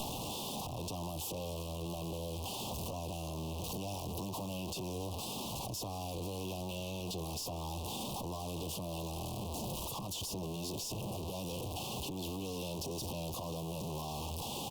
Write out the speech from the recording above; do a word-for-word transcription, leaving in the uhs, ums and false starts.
uh, Delmar Fair, I remember. But, um, yeah, Blink one eighty-two, I saw at a very young age, and I saw a lot of different uh, concerts in the music scene. My brother, he was really into this band called Unwritten Law.